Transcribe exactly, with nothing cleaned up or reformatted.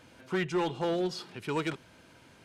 Pre-drilled holes, if you look at